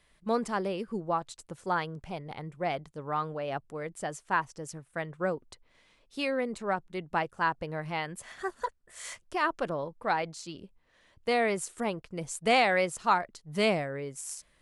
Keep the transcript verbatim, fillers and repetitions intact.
Montalais, who watched the flying pen and read the wrong way upwards as fast as her friend wrote, here interrupted by clapping her hands. "Capital," cried she. "There is frankness, there is heart, there is